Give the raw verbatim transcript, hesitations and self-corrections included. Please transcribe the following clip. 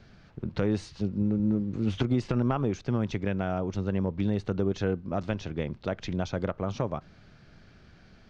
To jest, z drugiej strony mamy już w tym momencie grę na urządzenie mobilne, jest to The Witcher Adventure Game, tak? Czyli nasza gra planszowa.